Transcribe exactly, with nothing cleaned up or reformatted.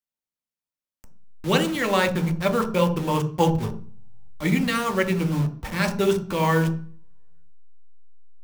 When in your life have you ever felt the most hopeless? Are you now ready to move past those scars